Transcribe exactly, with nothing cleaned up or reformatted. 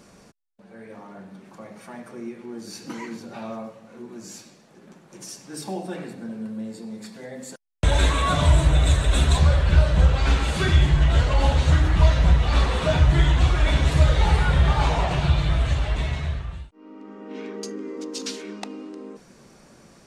Very honored, quite frankly. It was, it was, uh, it was, it's, this whole thing has been an amazing experience.